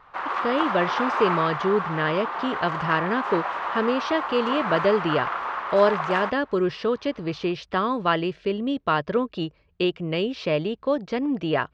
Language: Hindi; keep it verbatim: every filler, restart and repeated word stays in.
कई वर्षों से मौजूद नायक की अवधारणा को हमेशा के लिए बदल दिया और ज़्यादा पुरुषोचित विशेषताओं वाले फिल्मी पात्रों की एक नई शैली को जन्म दिया।